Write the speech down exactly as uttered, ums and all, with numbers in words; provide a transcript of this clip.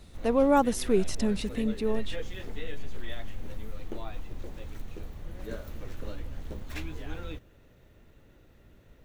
They were rather sweet, don't you think, George?